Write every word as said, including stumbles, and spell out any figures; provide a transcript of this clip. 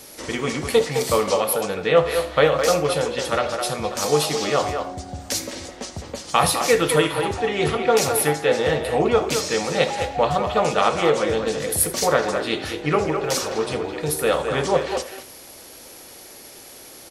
그리고 육회 비빔밥을 먹었었는데요. 과연 어떤 곳이었는지 저랑 같이 한번 가보시고요. 아쉽게도 저희 가족들이 함평에 갔을 때는 겨울이었기 때문에 뭐 함평 나비에 관련된 엑스포라든지 이런 곳들은 가보지 못했어요. 그래도